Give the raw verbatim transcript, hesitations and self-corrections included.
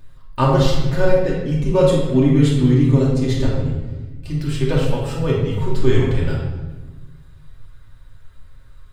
আমরা শিক্ষার একটা ইতিবাচক পরিবেশ তৈরি করার চেষ্টা করি, কিন্তু সেটা সবসময় নিখুঁত হয়ে ওঠে না।